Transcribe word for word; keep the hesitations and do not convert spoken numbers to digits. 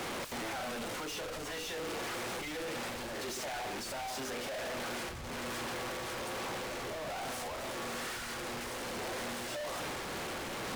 You have them in the push-up position here, and just tap as fast as they can. Back and forth.